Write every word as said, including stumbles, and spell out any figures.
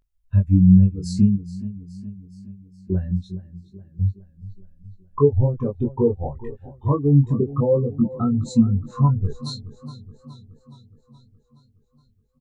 Have you never seen lands? Cohort after cohort, hurrying to the call of the unseen trumpets.